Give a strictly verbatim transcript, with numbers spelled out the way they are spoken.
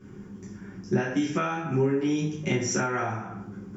Latifa Murni and Sarah.